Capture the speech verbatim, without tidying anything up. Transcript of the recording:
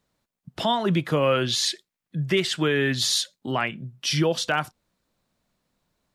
partly because this was like just after